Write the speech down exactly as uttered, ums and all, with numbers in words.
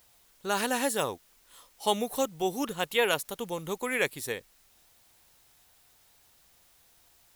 লাহে লাহে যাওক। সন্মুখত বহুত হাতীয়ে ৰাস্তাটো বন্ধ কৰি ৰাখিছে।